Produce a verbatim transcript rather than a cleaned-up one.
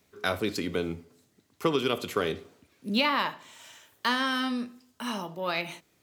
athletes that you've been privileged enough to train? Yeah. Um, oh, boy.